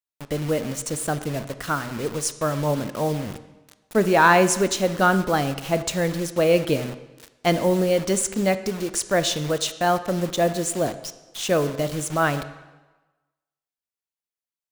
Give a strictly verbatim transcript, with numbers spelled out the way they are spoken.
been witness to something of the kind, it was for a moment only, for the eyes which had gone blank had turned his way again, and only a disconnected expression which fell from the judge's lips showed that his mind